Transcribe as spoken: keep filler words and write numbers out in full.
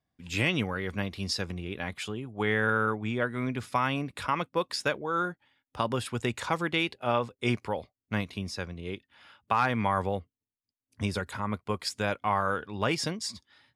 January of nineteen seventy-eight, actually, where we are going to find comic books that were published with a cover date of April nineteen seventy-eight by Marvel. These are comic books that are licensed,